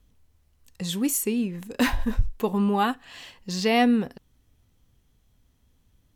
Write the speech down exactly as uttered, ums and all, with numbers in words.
jouissive pour moi. J'aime